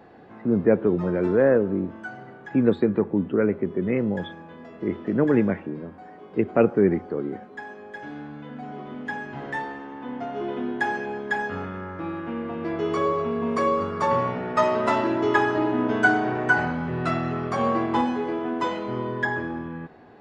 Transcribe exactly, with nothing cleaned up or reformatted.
sin un teatro como el Alberdi, sin los centros culturales que tenemos, este, no me lo imagino, es parte de la historia.